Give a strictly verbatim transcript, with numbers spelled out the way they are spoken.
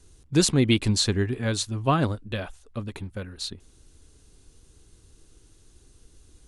This may be considered as the violent death of the Confederacy.